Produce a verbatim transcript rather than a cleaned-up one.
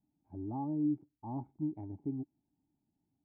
Alive, Ask Me Anything.